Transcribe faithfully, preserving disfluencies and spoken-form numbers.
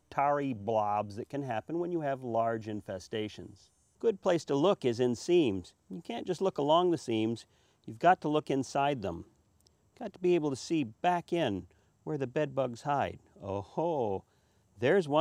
tarry blobs that can happen when you have large infestations. Good place to look is in seams. You can't just look along the seams, you've got to look inside them. Got to be able to see back in where the bed bugs hide. Oh ho, there's one.